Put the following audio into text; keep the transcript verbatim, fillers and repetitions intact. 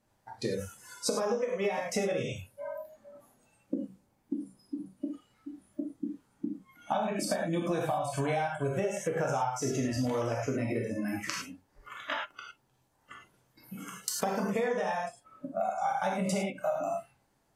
active. So if I look at reactivity, I would expect nucleophiles to react with this because oxygen is more electronegative than nitrogen. If I compare that, uh, I can take uh,